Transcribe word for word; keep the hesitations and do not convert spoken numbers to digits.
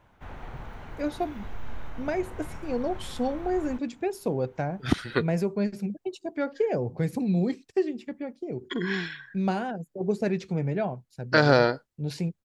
Eu sou mais, assim, eu não sou um exemplo de pessoa, tá? Mas eu conheço muita gente que é pior que eu. Conheço muita gente que é pior que eu. Mas eu gostaria de comer melhor, sabia? Aham. No sentido